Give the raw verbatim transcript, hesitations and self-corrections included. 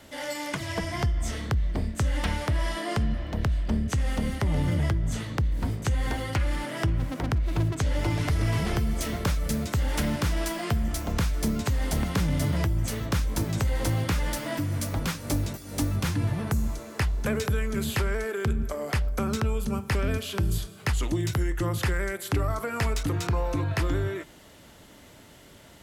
Everything is faded, uh, I lose my patience. So we pick our skates, driving with the rollerblades.